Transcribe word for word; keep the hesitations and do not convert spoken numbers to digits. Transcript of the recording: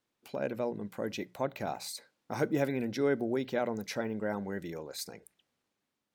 Player Development Project podcast. I hope you're having an enjoyable week out on the training ground wherever you're listening.